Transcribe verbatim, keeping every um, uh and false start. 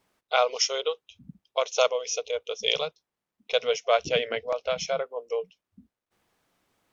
Elmosolydott, arcába visszatért az élet, kedves bátyái megváltására gondolt.